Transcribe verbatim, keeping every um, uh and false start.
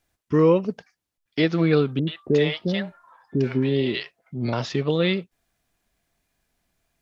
proved it will be taken to be massively